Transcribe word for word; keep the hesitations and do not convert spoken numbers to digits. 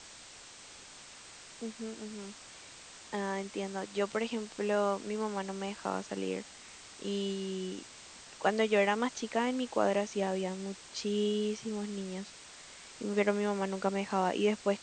Ujú, ujú. Ah, entiendo. Yo, por ejemplo, mi mamá no me dejaba salir y cuando yo era más chica en mi cuadra sí había muchísimos niños, y- pero mi mamá nunca me dejaba. Y después